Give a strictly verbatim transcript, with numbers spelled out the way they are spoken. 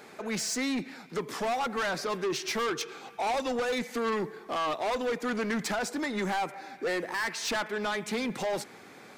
We see the progress of this church all the way through, uh, all the way through the New Testament. You have in Acts chapter nineteen, Paul's